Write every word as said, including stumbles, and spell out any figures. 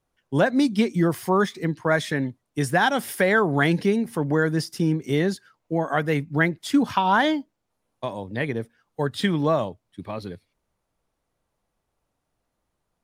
Let me get your first impression. Is that a fair ranking for where this team is, or are they ranked too high? Uh-oh, negative, or too low, too positive?